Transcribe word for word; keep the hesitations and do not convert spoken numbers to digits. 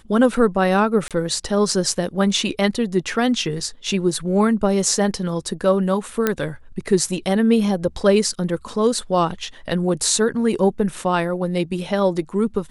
One of her biographers tells us that when she entered the trenches, she was warned by a sentinel to go no further, because the enemy had the place under close watch and would certainly open fire when they beheld a group of